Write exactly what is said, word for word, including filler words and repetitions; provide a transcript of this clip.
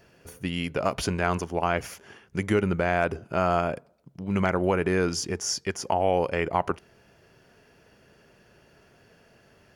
the the ups and downs of life, the good and the bad, uh, no matter what it is, it's it's all a opportunity.